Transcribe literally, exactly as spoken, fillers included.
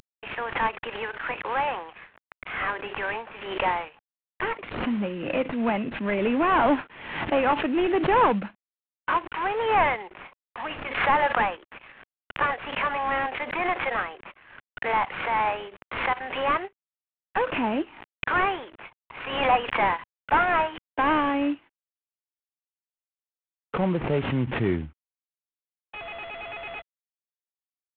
I thought I'd give you a quick ring. How did your interview go? Actually, it went really well. They offered me the job. Oh, brilliant. We should celebrate. Fancy coming round for dinner tonight? Let's say seven p m? Okay. Great. See you later. Bye. Bye. Conversation two.